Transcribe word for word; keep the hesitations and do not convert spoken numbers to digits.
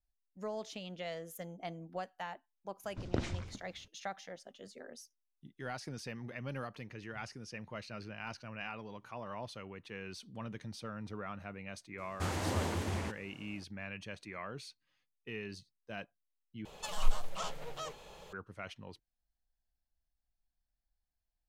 role changes and, and what that looks like in a unique stri- structure such as yours. You're asking the same, I'm interrupting because you're asking the same question I was going to ask, and I'm going to add a little color also, which is one of the concerns around having S D Rs, junior A Es manage S D Rs, is that you career professionals